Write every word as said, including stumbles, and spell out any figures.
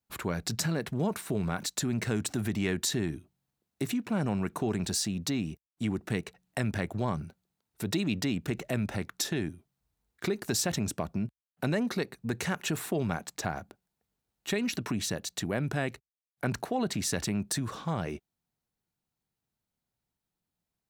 software to tell it what format to encode the video to. If you plan on recording to C D, you would pick M P E G one. For D V D, pick M P E G two. Click the Settings button and then click the Capture Format tab. Change the preset to M P E G and Quality setting to High.